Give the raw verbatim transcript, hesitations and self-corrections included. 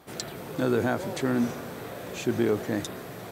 Another half a turn should be okay.